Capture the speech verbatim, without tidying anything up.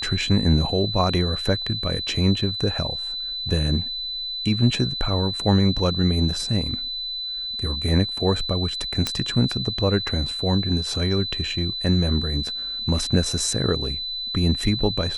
nutrition in the whole body are affected by a change of the health, then, even should the power of forming blood remain the same, the organic force by which the constituents of the blood are transformed into cellular tissue and membranes must necessarily be enfeebled by